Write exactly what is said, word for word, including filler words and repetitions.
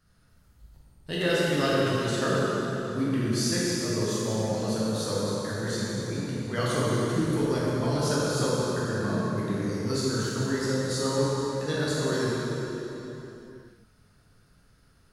Hey guys, if you like what you just heard, we do six of those small bonus episodes every single week. We also do two full-length bonus episodes every month. We do a listener stories episode, and then a story